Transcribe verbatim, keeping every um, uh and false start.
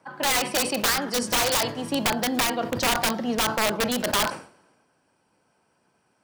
I C I C I bank, just dial, I T C, बंधन bank और कुछ और कंपनीज आपको ऑलरेडी बता